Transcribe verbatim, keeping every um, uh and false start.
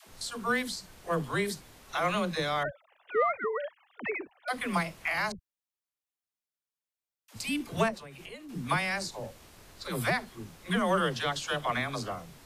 Officer briefs or briefs? I don't know what they are. Stuck in my ass. Deep wet, like in my asshole. It's like a vacuum. I'm gonna order a jock strap on Amazon.